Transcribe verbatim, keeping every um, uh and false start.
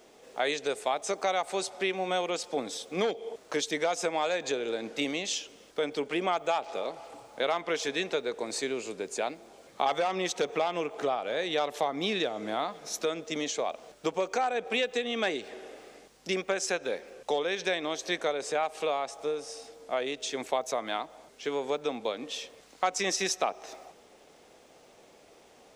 aici de față, care a fost primul meu răspuns. Nu! Câștigasem alegerile în Timiș, pentru prima dată, eram președinte de Consiliul Județean, aveam niște planuri clare, iar familia mea stă în Timișoara. După care prietenii mei din P S D, colegi de-ai noștri care se află astăzi aici în fața mea și vă văd în bănci, ați insistat.